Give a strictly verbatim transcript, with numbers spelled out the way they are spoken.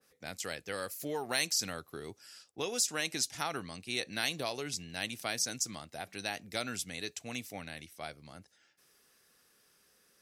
That's right. There are four ranks in our crew. Lowest rank is Powder Monkey at nine dollars and ninety-five cents a month. After that, Gunner's Mate at twenty-four dollars and ninety-five cents a month.